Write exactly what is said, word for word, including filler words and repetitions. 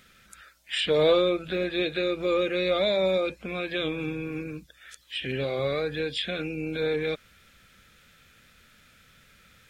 शाब्दजितवर्यात्मजं श्रीराजछन्दय